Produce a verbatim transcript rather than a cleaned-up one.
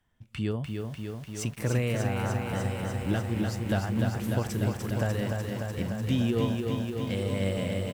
Pio, pio, pio, pio, si crea, si crea la curiosità, la forza di portare il Dio e